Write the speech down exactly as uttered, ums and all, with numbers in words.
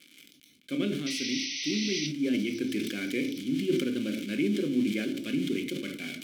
கமல்ஹாசனின் தூய்மை இந்தியா இயக்கத்திற்காக இந்திய பிரதமர் நரேந்திர மோடியால் பரிந்துரைக்கப்பட்டார்.